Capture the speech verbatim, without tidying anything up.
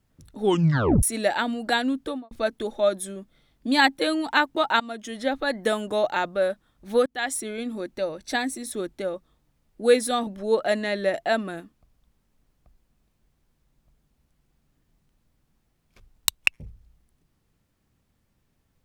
si le Amuganuto ƒe toxɔdu. Miate ŋu akpɔ amedzrodzeƒe deŋgɔ abe Volta Serene Hotel, Chances Hotel, Waison ŋuwo ene le eme.